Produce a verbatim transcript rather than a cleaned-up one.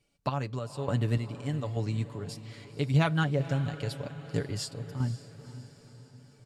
body, blood, soul, and divinity in the Holy Eucharist. If you have not yet done that, guess what? There is still time.